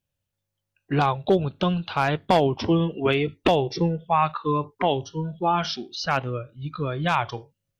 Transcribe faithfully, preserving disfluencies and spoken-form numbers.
朗贡灯台报春为报春花科报春花属下的一个亚种。